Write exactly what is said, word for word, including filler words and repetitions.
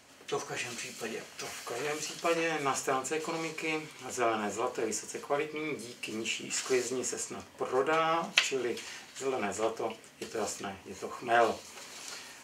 To v každém případě. To v každém případě na stránce ekonomiky zelené zlato je vysoce kvalitní, díky nižší sklizni se snad prodá, čili zelené zlato, je to jasné, je to chmel.